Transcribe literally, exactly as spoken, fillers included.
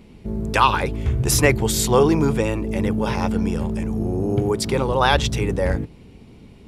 die, the snake will slowly move in and it will have a meal. And ooh, it's getting a little agitated there.